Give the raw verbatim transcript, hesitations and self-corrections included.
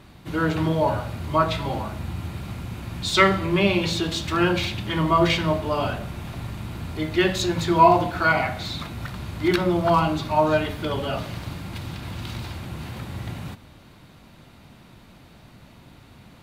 There's more, much more. Certain me sits drenched in emotional blood. It gets into all the cracks, even the ones already filled up.